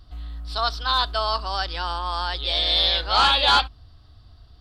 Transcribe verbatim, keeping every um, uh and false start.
Sosna do горя, є горя.